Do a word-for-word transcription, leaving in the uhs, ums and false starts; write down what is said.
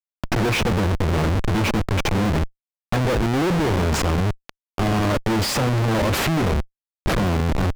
traditional Babylon, traditional Christianity, and that liberalism uh, is somehow a field from